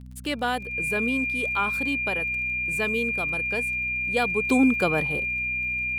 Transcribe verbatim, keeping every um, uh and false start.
اس کے بعد زمین کی آخری پرت زمین کا مرکز یا بطون کور ہے۔